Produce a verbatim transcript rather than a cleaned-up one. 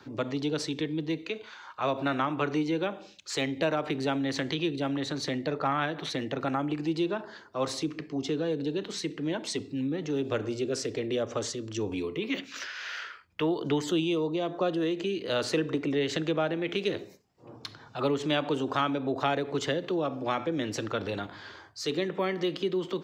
भर दीजिएगा सीटेट में देख के। आप अपना नाम भर दीजिएगा, सेंटर ऑफ एग्जामिनेशन, ठीक है, एग्जामिनेशन सेंटर कहाँ है तो सेंटर का नाम लिख दीजिएगा, और शिफ्ट पूछेगा एक जगह तो शिफ्ट में आप शिफ्ट में जो है भर दीजिएगा, सेकेंड या फर्स्ट शिफ्ट जो भी हो, ठीक है। तो दोस्तों ये हो गया आपका जो है कि सेल्फ डिक्लेरेशन के बारे में, ठीक है। अगर उसमें आपको जुकाम है, बुखार है, कुछ है तो आप वहाँ पे मेंशन कर देना। सेकंड पॉइंट देखिए दोस्तों